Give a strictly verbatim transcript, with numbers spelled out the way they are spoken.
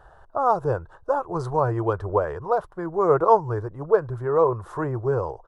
Ah, then, that was why you went away, and left me word only that you went of your own free will.